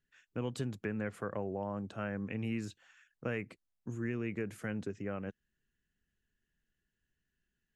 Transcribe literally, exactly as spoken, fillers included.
Middleton's been there for a long time, and he's like really good friends with Giannis.